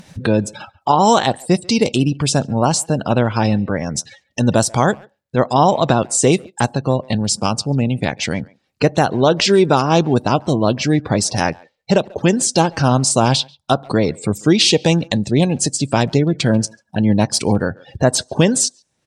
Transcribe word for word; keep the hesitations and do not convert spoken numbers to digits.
goods, all at fifty to eighty percent less than other high-end brands. And the best part? They're all about safe, ethical, and responsible manufacturing. Get that luxury vibe without the luxury price tag. Hit up quince.com slash upgrade for free shipping and three sixty-five day returns on your next order. That's quince,